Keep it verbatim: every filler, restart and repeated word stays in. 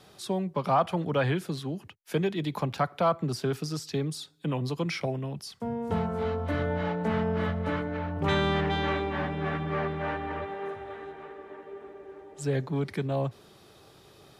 Beratung oder Hilfe sucht, findet ihr die Kontaktdaten des Hilfesystems in unseren Shownotes. Sehr gut, genau.